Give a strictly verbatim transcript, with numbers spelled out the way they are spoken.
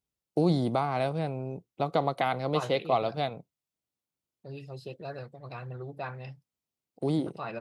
อุ๊ย บ้าแล้วเพื่อน แล้วกรรมการเขาไมต่่อยเชพ็ระเกก่อนเหรอเพื่อน? เฮ้ย เขาเช็กแล้ว แต่กรรมการมันรู้กันไง อุ๊ย เขาต่อย